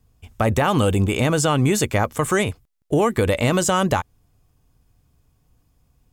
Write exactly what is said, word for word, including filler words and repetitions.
by downloading the Amazon Music app for free or go to amazon dot com.